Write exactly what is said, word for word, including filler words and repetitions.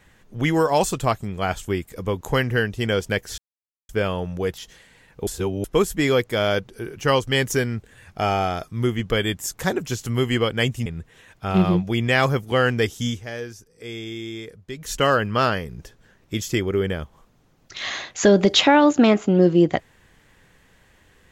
We were also talking last week about Quentin Tarantino's next film, which was supposed to be like a Charles Manson uh, movie, but it's kind of just a movie about nineteen. Um, mm-hmm. We now have learned that he has a big star in mind. H T, what do we know? So the Charles Manson movie that